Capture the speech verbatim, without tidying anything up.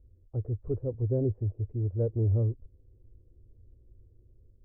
I could put up with anything if you would let me hope.